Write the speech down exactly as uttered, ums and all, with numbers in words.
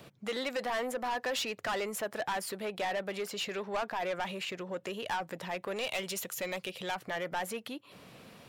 दिल्ली विधानसभा का शीतकालीन सत्र आज सुबह ग्यारह बजे से शुरू हुआ। कार्यवाही शुरू होते ही आप विधायकों ने एलजी सक्सेना के खिलाफ नारेबाजी की।